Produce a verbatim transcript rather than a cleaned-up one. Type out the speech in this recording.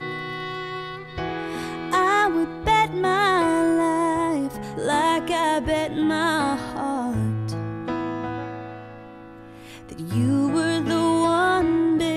I would bet my life like I bet my heart that you were the